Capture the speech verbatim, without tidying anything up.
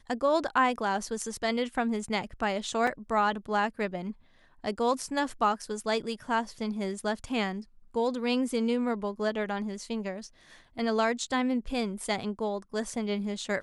A gold eyeglass was suspended from his neck by a short, broad black ribbon. A gold snuff-box was lightly clasped in his left hand. Gold rings innumerable glittered on his fingers, and a large diamond pin set in gold glistened in his shirt